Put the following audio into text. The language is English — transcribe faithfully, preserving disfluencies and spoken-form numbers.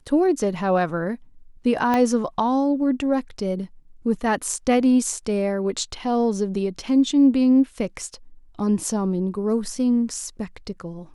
Towards it, however, the eyes of all were directed, with that steady stare which tells of the attention being fixed on some engrossing spectacle.